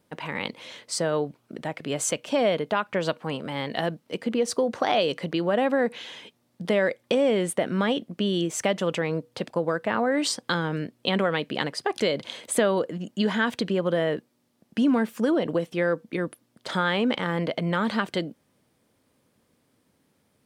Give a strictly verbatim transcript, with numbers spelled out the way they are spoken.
a parent. So that could be a sick kid, a doctor's appointment, a, it could be a school play, it could be whatever there is that might be scheduled during typical work hours um, and or might be unexpected. So you have to be able to be more fluid with your your time and not have to